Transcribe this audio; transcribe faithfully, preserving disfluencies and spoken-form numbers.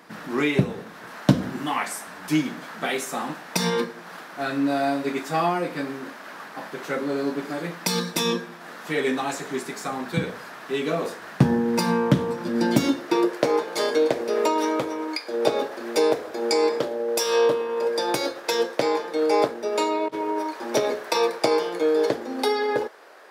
real nice deep bass sound. And uh, the guitar, you can up the treble a little bit maybe. Fairly nice acoustic sound too. Here he goes.